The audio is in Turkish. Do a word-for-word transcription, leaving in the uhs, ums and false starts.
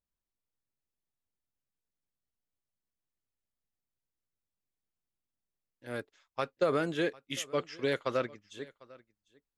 Evet. Hatta bence iş bak şuraya kadar gidecek.